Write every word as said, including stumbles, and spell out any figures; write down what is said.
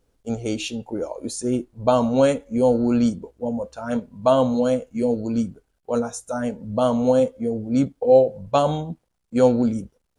in Haitian Creole. You say, ban mwen yon roue libre. One more time, ban mwen yon roue libre. One last time, ban mwen yon roue libre or bam yon roue libre.